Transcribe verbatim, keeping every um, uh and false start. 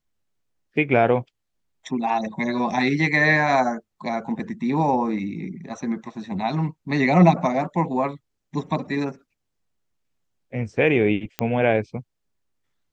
Sí, claro. Chulada de juego. Ahí llegué a, a competitivo y a semiprofesional. Me llegaron a pagar por jugar dos partidas. En serio, ¿y cómo era eso?